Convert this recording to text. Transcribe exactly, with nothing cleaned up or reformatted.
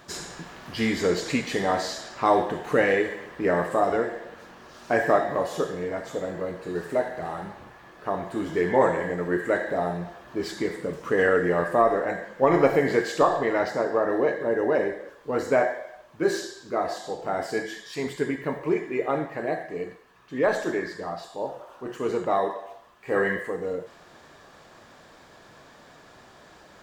Jesus teaching us how to pray the Our Father, I thought, well, certainly that's what I'm going to reflect on come Tuesday morning, and to reflect on this gift of prayer, the Our Father. And one of the things that struck me last night right away, right away was that this gospel passage seems to be completely unconnected to yesterday's gospel, which was about caring for the